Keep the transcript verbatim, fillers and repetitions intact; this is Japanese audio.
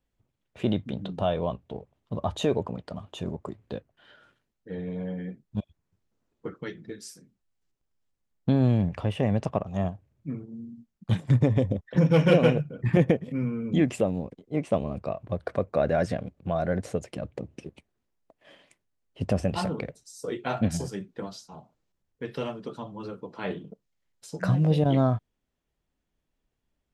フィリピンと台湾と、あと、あ、中国も行ったな。中国行って。ええ、うん、これこれ言ってですね。うん、会社辞めたからね。うん。でもなんか うゆうん。きさんも、ゆうきさんもなんかバックパッカーでアジア回られてた時あったって言ってませんでしあ、でも、たっけ？そう、いあ、うんうん。そうそう言ってました。ベトナムとカンボジアとタイ。そんなカンボジアに、な。